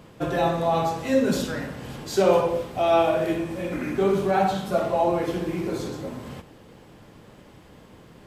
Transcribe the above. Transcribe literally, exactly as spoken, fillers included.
down logs in the stream. So uh, it, it goes ratchets up all the way through the ecosystem.